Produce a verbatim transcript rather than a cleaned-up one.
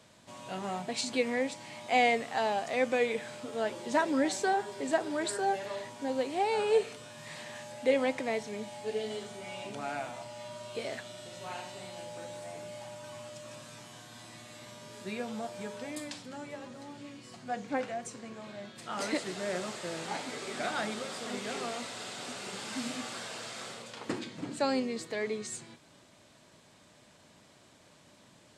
Uh-huh. Like, she's getting hers. And uh, everybody was like, is that Marissa? Is that Marissa? And I was like, hey. They didn't recognize me. But in his name. Wow. Yeah. His last name and first name. Do your, your parents know y'all doing this? My, my dad sitting over there. Oh, that's your dad. Okay. God, he looks so young. He's only in his thirties.